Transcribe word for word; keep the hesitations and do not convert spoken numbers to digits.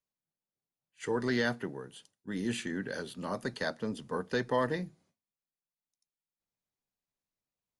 Shortly afterwards, reissued as Not the Captain's Birthday Party?